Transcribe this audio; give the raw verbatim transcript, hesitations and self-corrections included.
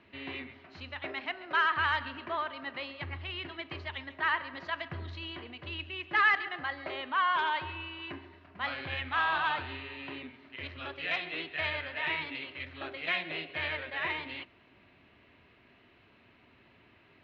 שיברים הם הגיבורים ויחידו מתשעים סתרים שבתו שירים כיפי סתרים מלא מים מלא מים ככלותי עיני תרד עיני ככלותי עיני תרד עיני